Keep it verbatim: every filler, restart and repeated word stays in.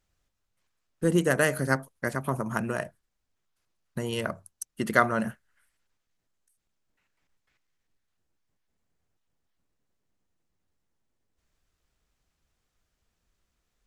เพื่อที่จะได้กระชับกระชับความสัมพันธ์ด้วยในแบบกิจกรรมเราเนี่ย